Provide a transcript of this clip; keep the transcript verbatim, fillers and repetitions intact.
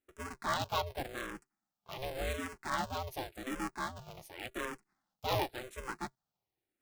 काय काम करना आणि वयल्यान काय जावंक जाय तरी म्हाका म्हणून सांगता त्या लोकांची म्हाका